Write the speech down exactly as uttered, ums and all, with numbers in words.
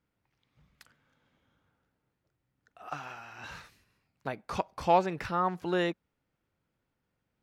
uh, like ca- causing conflict.